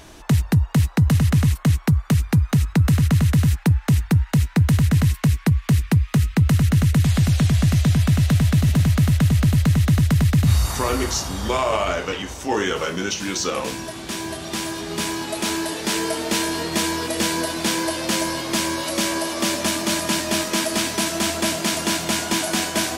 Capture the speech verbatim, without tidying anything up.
Mix live at Euphoria by Ministry of Sound.